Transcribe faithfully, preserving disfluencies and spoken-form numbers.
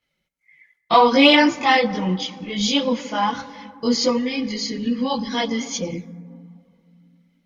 On réinstalle donc le gyrophare au sommet de ce nouveau gratte-ciel.